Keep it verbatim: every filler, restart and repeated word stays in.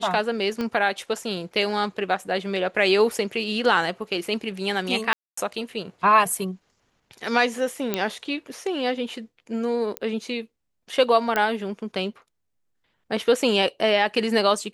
de tá. casa mesmo pra, tipo assim, ter uma privacidade melhor pra eu sempre ir lá, né? Porque ele sempre vinha na minha sim. casa, só que enfim. Ah, sim. Mas, assim, acho que, sim, a gente, no, a gente chegou a morar junto um tempo. Mas, tipo assim, é, é aqueles negócios de